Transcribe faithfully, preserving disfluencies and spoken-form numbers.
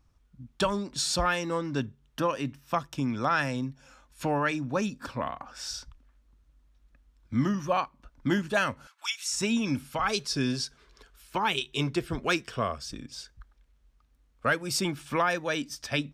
don't sign on the dotted fucking line for a weight class. Move up, move down. We've seen fighters fight in different weight classes, right? We've seen flyweights take